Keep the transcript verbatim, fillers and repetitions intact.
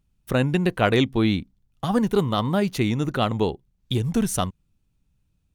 ഫ്രണ്ടിന്റെ കടയിൽ പോയി അവൻ ഇത്ര നന്നായി ചെയ്യുന്നത് കാണുമ്പോ എന്തൊരു സ